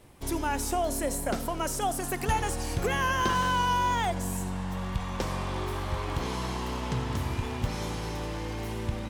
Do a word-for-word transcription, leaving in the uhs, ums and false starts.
To my soul sister, for my soul sister Gladys Grace.